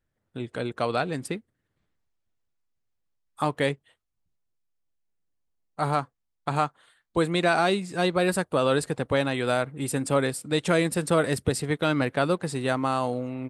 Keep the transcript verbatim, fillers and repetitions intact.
el, el caudal en sí. Ah, ok. Ajá, ajá. Pues mira, hay, hay varios actuadores que te pueden ayudar y sensores. De hecho, hay un sensor específico en el mercado que se llama un